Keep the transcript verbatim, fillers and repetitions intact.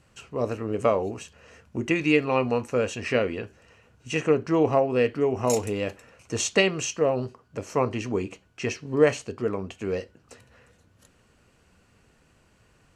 rather than revolves. We'll do the inline one first and show you. You just got to drill hole there, drill hole here. The stem's strong, the front is weak. Just rest the drill on to do it.